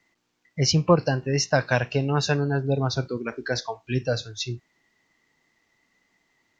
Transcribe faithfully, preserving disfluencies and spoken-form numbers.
Es importante destacar que no son unas normas ortográficas completas o en sí.